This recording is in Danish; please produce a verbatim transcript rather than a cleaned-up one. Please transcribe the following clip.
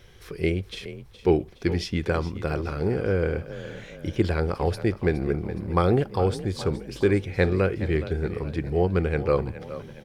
of Age bog. Det vil sige, der er, der er lange, øh, ikke lange afsnit, men, men mange afsnit, som slet ikke handler i virkeligheden om din mor, men handler om